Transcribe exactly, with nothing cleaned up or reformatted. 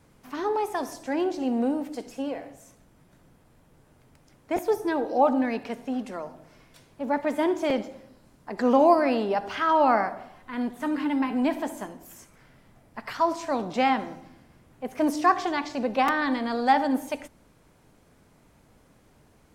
I found myself strangely moved to tears. This was no ordinary cathedral. It represented a glory, a power, and some kind of magnificence, a cultural gem. Its construction actually began in eleven sixty.